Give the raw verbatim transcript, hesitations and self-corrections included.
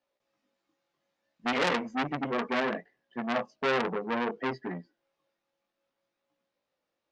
The eggs need to be organic to not spoil the royal pastries.